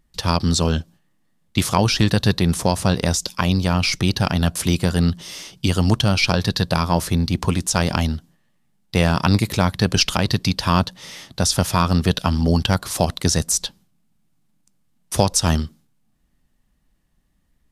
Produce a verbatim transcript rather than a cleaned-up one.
haben soll. Die Frau schilderte den Vorfall erst ein Jahr später einer Pflegerin. Ihre Mutter schaltete daraufhin die Polizei ein. Der Angeklagte bestreitet die Tat. Das Verfahren wird am Montag fortgesetzt. Pforzheim.